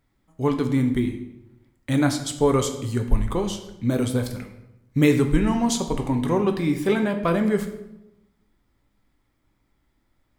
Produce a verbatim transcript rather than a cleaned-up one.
World of ντι εν πι. Ένας σπόρος γεωπονικός, μέρος δεύτερο. Με ειδοποιούν όμως από το control ότι θέλει να παρέμβει ο...